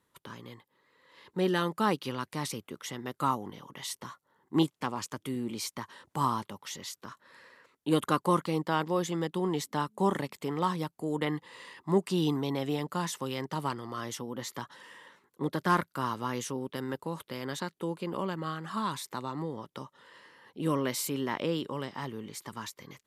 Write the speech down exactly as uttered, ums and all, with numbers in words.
Meillä on kaikilla käsityksemme kauneudesta, mittavasta tyylistä, paatoksesta, jotka korkeintaan voisimme tunnistaa korrektin lahjakkuuden, mukiin menevien kasvojen tavanomaisuudesta, mutta tarkkaavaisuutemme kohteena sattuukin olemaan haastava muoto, jolle sillä ei ole älyllistä vastinetta.